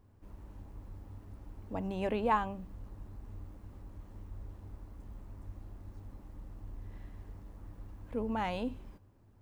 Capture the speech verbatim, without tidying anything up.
วันนี้หรือยังรู้ไหม